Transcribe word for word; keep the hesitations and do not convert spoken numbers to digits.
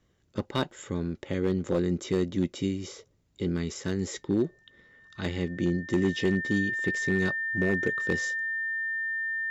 Apart from parent volunteer duties in my son's school, I have been diligently fixing up more breakfast